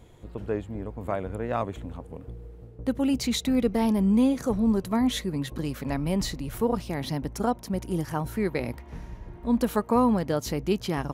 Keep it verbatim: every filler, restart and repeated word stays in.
Dat op deze manier ook een veiligere jaarwisseling gaat worden. De politie stuurde bijna negenhonderd waarschuwingsbrieven naar mensen die vorig jaar zijn betrapt met illegaal vuurwerk. Om te voorkomen dat zij dit jaar